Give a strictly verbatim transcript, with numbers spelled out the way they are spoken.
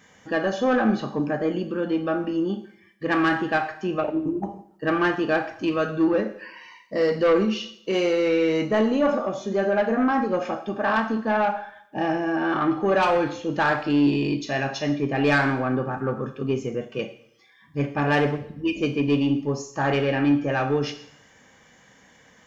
Da sola mi sono comprata il libro dei bambini, grammatica attiva uno, grammatica attiva due, eh, Deutsch, e da lì ho, ho studiato la grammatica, ho fatto pratica. Eh, ancora ho il sotachi, cioè l'accento italiano quando parlo portoghese, perché per parlare portoghese ti devi impostare veramente la voce